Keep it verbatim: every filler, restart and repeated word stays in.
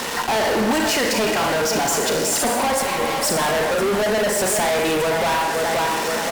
Uh, what's your take on those messages? Of course, values matter, but we live in a society where black, where black, where